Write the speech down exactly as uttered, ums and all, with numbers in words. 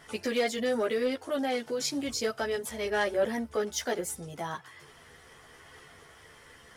빅토리아주는 월요일 코로나십구 신규 지역 감염 사례가 열한 건 추가됐습니다.